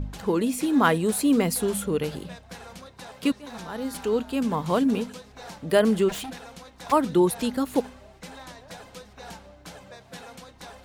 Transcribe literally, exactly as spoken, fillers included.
थोड़ी सी मायूसी महसूस हो रही है, क्योंकि हमारे स्टोर के माहौल में गर्मजोशी और दोस्ती का फुक